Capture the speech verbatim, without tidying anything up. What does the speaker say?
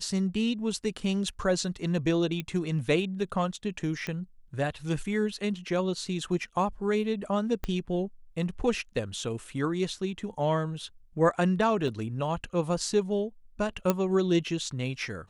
This indeed was the king's present inability to invade the constitution, that the fears and jealousies which operated on the people and pushed them so furiously to arms were undoubtedly not of a civil but of a religious nature.